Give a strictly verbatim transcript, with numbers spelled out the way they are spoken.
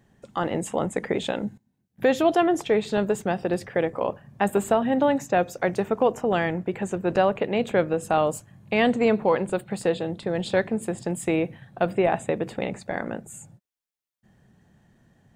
on insulin secretion. Visual demonstration of this method is critical, as the cell handling steps are difficult to learn because of the delicate nature of the cells and the importance of precision to ensure consistency of the assay between experiments.